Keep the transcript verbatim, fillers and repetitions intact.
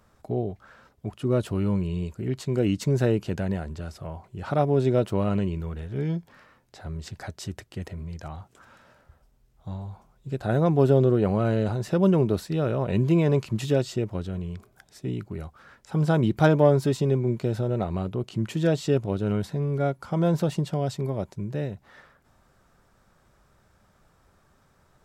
고 옥주가 조용히 그 일 층과 이 층 사이 계단에 앉아서 이 할아버지가 좋아하는 이 노래를 잠시 같이 듣게 됩니다. 어, 이게 다양한 버전으로 영화에 한 세 번 정도 쓰여요. 엔딩에는 김추자 씨의 버전이 쓰이고요. 삼삼이팔 번 쓰시는 분께서는 아마도 김추자 씨의 버전을 생각하면서 신청하신 것 같은데